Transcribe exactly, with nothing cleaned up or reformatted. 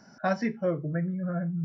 ห้าสิบเพิ่มกูไม่มีเงิน